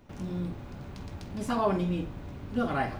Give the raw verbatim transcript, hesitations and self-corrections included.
ไม่ทราบว่าวันนี้มีเรื่องอะไรครับ